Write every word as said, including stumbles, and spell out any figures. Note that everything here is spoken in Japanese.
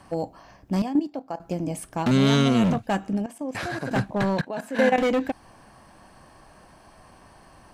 こう悩みとかっていうんですか、うモヤモヤとん。かっていうのが、そうストレスがこう忘れられるか